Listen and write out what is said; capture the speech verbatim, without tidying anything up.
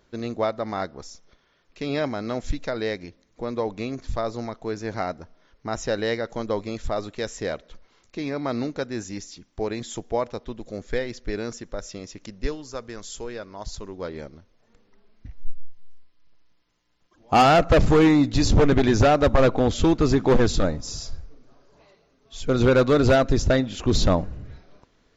nem guarda mágoas. Quem ama não fica alegre quando alguém faz uma coisa errada, mas se alegra quando alguém faz o que é certo. Quem ama nunca desiste, porém suporta tudo com fé, esperança e paciência. Que Deus abençoe a nossa Uruguaiana. A ata foi disponibilizada para consultas e correções. Senhores vereadores, a ata está em discussão.